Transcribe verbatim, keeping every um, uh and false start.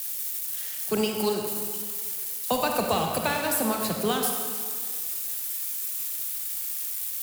Kun niin kun on vaikka palkkapäivässä maksat lasku.